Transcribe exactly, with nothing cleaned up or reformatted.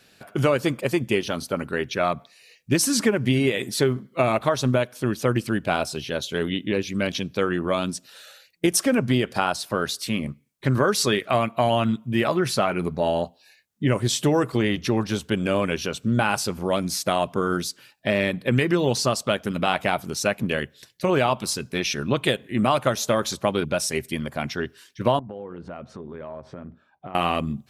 Though I think I think Dejan's done a great job. This is going to be so. Uh, Carson Beck threw thirty-three passes yesterday, as you mentioned, thirty runs. It's going to be a pass first team. Conversely, on on the other side of the ball, you know, historically Georgia's been known as just massive run stoppers and and maybe a little suspect in the back half of the secondary. Totally opposite this year. Look at Malachar Starks is probably the best safety in the country. Javon Bullard is absolutely awesome. Um,